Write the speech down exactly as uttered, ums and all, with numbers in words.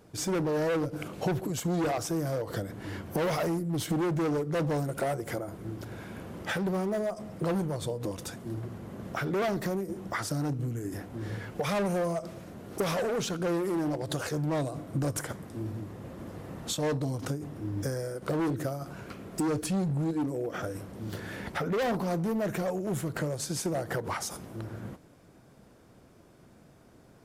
sida magaalada hubku isugu yaacsan yahay oo kale waa wax ay mas'uuliyadooda dad badan qaadi karaan xildhibaanada qabiil baa soo doortay xildhibaankani xasaanad buu leeyahay waxaa la rabaa waxa uu shaqeeyo inay noqoto khidmada dadka soo doortay ee qabiilka iyo tii guud inuu waxay xildhibaanku haddii markaa uu u fakaro si sidaa ka baxsan